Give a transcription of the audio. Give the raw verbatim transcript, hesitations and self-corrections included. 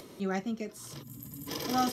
I think it's, well,